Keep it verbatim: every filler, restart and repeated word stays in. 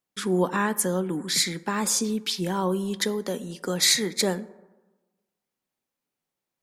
茹阿泽鲁是巴西皮奥伊州的一个市镇。